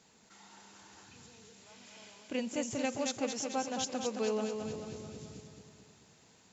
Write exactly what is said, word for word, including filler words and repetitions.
принцесса лягушка бесплатно чтобы было